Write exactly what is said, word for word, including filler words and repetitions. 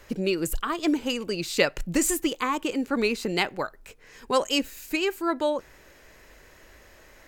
Good news, I am Haley Ship. This is the Ag Information Network. Well, a favorable...